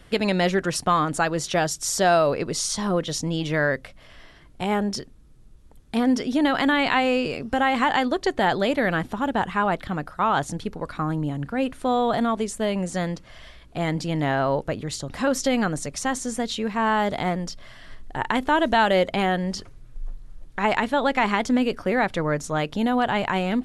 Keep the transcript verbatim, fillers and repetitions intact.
giving a measured response. I was just so, it was so just knee-jerk. And, and you know, and I, I but I had I looked at that later and I thought about how I'd come across, and people were calling me ungrateful and all these things, and, and you know, but you're still coasting on the successes that you had. And I thought about it, and I, I felt like I had to make it clear afterwards, like, you know what, I, I am